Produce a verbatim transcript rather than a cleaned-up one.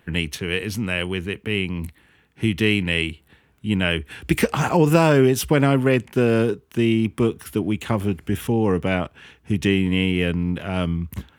to it, isn't there, with it being Houdini, you know, because although it's when I read the the book that we covered before about Houdini and um,